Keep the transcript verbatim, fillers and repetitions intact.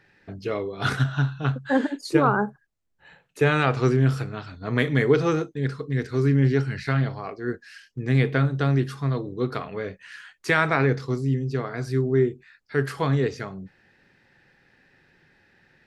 你知道吧？加是吗？加拿大投资移民很难很难，美美国投那个投那个投资移民是很商业化的，就是你能给当当地创造五个岗位。加拿大这个投资移民叫 S U V，它是创业项目。